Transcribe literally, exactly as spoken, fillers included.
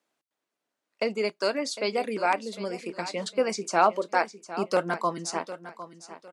El director els feia arribar les modificacions que desitjava aportar, i torna a començar.